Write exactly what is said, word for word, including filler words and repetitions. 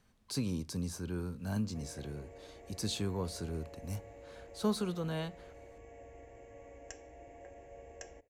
次いつにする、何時にする、いつ集合するってね。そうするとね